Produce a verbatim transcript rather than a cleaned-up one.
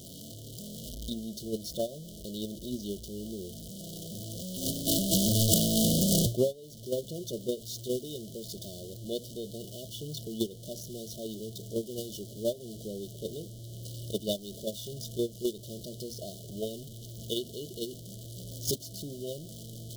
Easy to install and even easier to remove. Growley's grow tents are both sturdy and versatile, with multiple vent options for you to customize how you want to organize your grow and grow equipment. If you have any questions, feel free to contact us at one eight eight eight, six two one,